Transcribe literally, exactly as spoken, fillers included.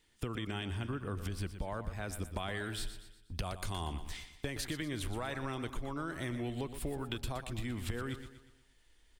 thirty-nine hundred or visit barb has the buyers dot com. Thanksgiving is right around the corner, and we'll look forward to talking to you very